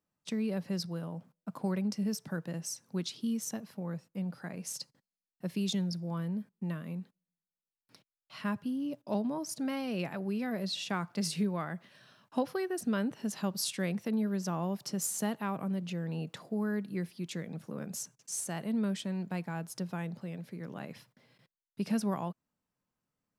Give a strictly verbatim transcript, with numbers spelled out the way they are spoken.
mystery of his will, according to his purpose, which he set forth in Christ. Ephesians one nine. Happy almost May. We are as shocked as you are. Hopefully this month has helped strengthen your resolve to set out on the journey toward your future influence, set in motion by God's divine plan for your life. Because we're all